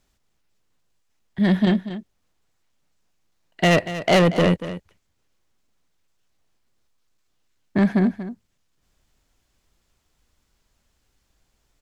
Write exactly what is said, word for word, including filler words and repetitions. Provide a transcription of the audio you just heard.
Hı hı. Evet, evet, evet. Evet. Hı hı.